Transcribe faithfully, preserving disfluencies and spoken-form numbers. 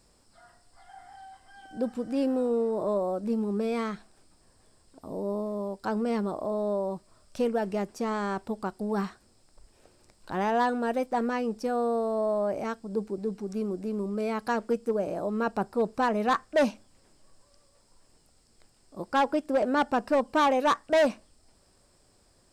Dupu dimu o dimu mea o kang mea mo o kelua giaca poka kua. Kalalang mareta main jo e aku dupu dupu dimu dimu mea kau kitu e o mapa ko pale ra'be. O kau kitu e mapa ko pale ra'be.